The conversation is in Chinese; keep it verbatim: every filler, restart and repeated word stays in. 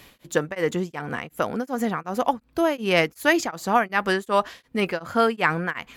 准备的就是羊奶粉。我那时候才想到说，哦，对耶，所以小时候人家不是说那个喝羊奶